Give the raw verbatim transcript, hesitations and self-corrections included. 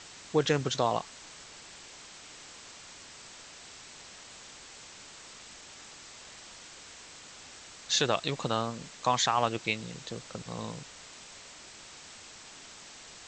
我真不知道了。是的，有可能刚杀了就给你，就可能